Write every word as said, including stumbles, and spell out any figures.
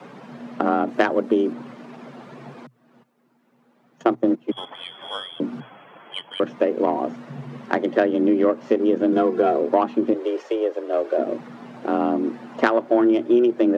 Uh, that would be something to for state laws. I can tell you New York City is a no-go. Washington, D C is a no-go. Um, California, anything